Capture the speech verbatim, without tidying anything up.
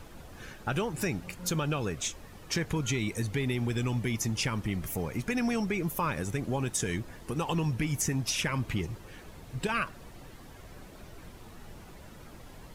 I don't think, to my knowledge, Triple G has been in with an unbeaten champion before. He's been in with unbeaten fighters, I think one or two, but not an unbeaten champion. That